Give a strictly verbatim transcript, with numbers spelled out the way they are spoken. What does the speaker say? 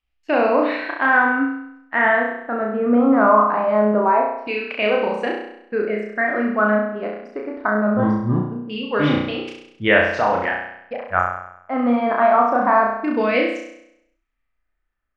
So, um, as some of you may know, I am the wife to Caleb Olson, who is currently one of the acoustic guitar members Mhm. of the worship Mm. team. Yes, solid guy. Yes. Yeah. And then I also have two boys.